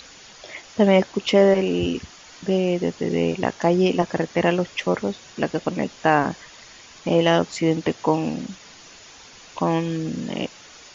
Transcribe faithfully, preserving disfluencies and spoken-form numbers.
También escuché del, de, de, de, de la calle, la carretera Los Chorros, la que conecta el occidente con, con eh,